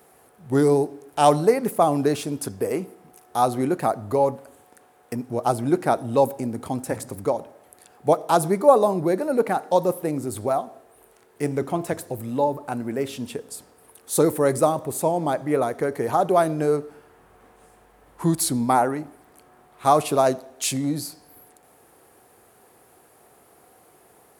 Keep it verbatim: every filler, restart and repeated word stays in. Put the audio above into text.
We'll, I'll lay the foundation today as we look at God, in, well, as we look at love in the context of God. But as we go along, we're going to look at other things as well in the context of love and relationships. So, for example, someone might be like, okay, how do I know who to marry? How should I choose